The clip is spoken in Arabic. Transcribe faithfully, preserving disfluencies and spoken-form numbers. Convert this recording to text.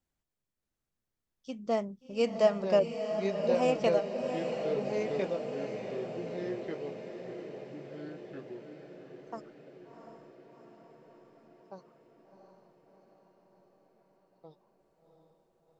جدا جدا جدا بجد. جدا وهي بجد كده. جدا وهي كده جدا وهي كده وهي كده. صح. صح. صح.